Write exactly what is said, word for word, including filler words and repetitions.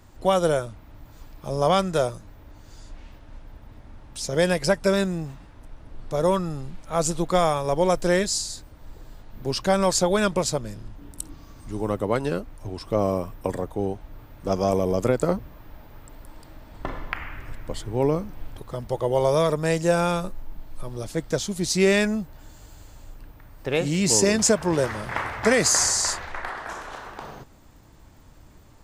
quadre en la banda, sabent exactament per on has de tocar la bola tres, buscant el següent emplaçament. Juga una cabanya a buscar el racó de dalt a la dreta. Passe bola. Tocant poca bola de vermella, amb l'efecte suficient i sense problema. tres.